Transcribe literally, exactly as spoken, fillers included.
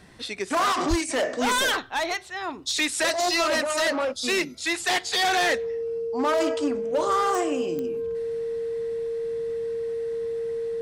She can. Oh, please hit, please ah, hit. I hit him. She said oh shielded. God, said, she she said shielded. Mikey, why?